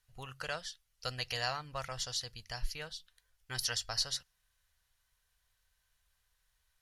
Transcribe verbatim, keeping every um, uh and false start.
sepulcros, donde quedaban borrosos epitafios, nuestros pasos